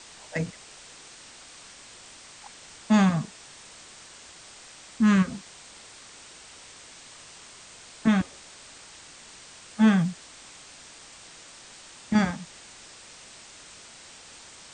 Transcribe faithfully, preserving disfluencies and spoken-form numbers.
はい。うん、うん、うん、うん、うん。